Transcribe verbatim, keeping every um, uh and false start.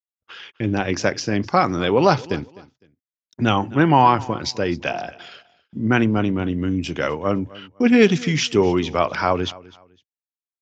in that exact same pattern that they were left in. Now, me and my wife went and stayed there many, many, many moons ago, and we'd heard a few stories about how this